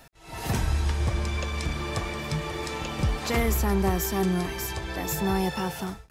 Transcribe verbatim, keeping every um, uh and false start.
Gel Sandal Sunrise, das neue Parfum.